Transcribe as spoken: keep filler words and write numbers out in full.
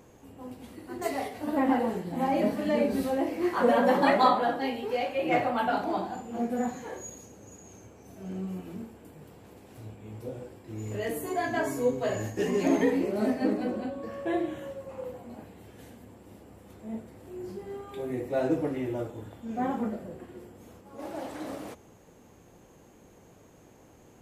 super இது பண்ணி எல்லாருக்கும்